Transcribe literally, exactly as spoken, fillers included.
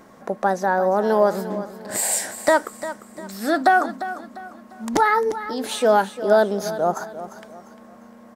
По базару он так задолбал, и все, и он сдох.